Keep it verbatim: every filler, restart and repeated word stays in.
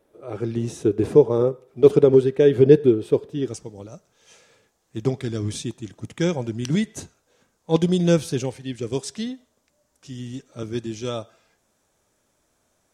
Arlis, des Forains. Notre-Dame aux écailles venait de sortir à ce moment-là. Et donc, elle a aussi été le coup de cœur en deux mille huit. En deux mille neuf, c'est Jean-Philippe Jaworski, qui avait déjà